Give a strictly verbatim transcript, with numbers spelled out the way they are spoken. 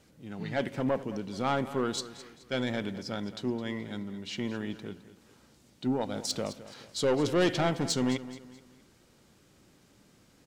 You know, we had to come up with a design first, then they had to design the tooling and the machinery to do all that stuff. So it was very time consuming.